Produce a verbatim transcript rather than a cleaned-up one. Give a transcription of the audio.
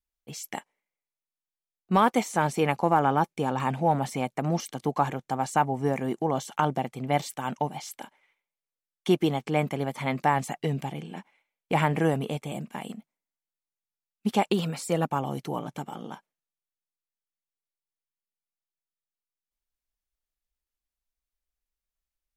Maatessaan siinä kovalla lattialla hän huomasi, että musta tukahduttava savu vyöryi ulos Albertin verstaan ovesta. Kipinät lentelivät hänen päänsä ympärillä, ja hän ryömi eteenpäin. Mikä ihme siellä paloi tuolla tavalla?